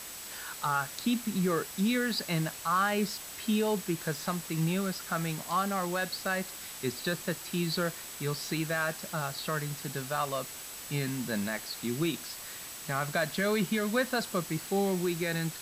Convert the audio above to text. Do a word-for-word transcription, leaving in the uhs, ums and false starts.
Uh, keep your ears and eyes peeled because something new is coming on our website. It's just a teaser. You'll see that uh, starting to develop in the next few weeks. Now, I've got Joey here with us, but before we get into